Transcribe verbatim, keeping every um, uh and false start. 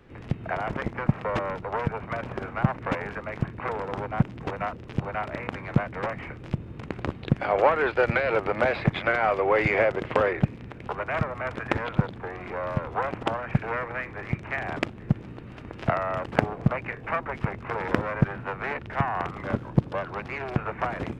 And I think this, uh, the way this message is now phrased, it makes it clear that we're not, we're not, we're not aiming in that direction. Uh, what is the net of the message now, the way you have it phrased? Well, the net of the message is that the uh, Westmoreland should do everything that he can uh, to make it perfectly clear that it is the Viet Cong that, that renews the fighting.